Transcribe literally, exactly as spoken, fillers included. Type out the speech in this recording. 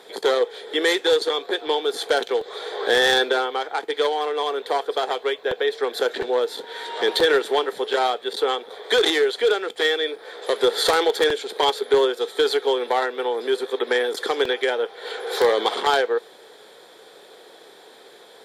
So you made those um, pit moments special, and um, I, I could go on and on and talk about how great that bass drum section was. And tenors, wonderful job. Just um, good ears, good understanding of the simultaneous responsibilities of physical, environmental, and musical demands coming together for a high